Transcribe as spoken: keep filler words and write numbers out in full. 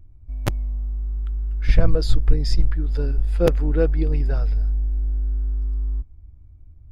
Chama-se o princípio da favorabilidade.